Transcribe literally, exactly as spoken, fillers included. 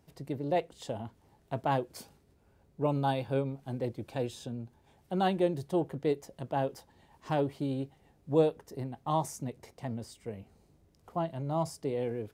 to give a lecture about Ron Nyholm and education, and I'm going to talk a bit about how he worked in arsenic chemistry, quite a nasty area of